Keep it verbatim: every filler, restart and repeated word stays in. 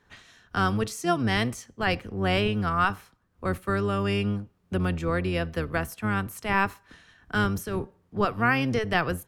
um, mm-hmm. which still mm-hmm. meant like laying off or furloughing the majority of the restaurant staff. Um, so what Ryan did that was